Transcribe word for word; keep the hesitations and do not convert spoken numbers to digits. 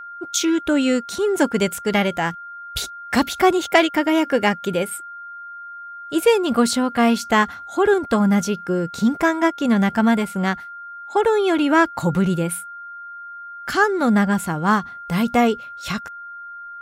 柱という金属で作られたピッカピカに光り輝く楽器です。以前にご紹介したホルンと同じく金管楽器の仲間ですが、ホルンよりは小ぶりです。管の長さはだいたいひゃく